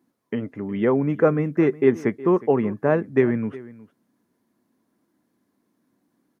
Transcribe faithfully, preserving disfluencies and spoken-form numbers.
Incluía únicamente el sector oriental de Venusta.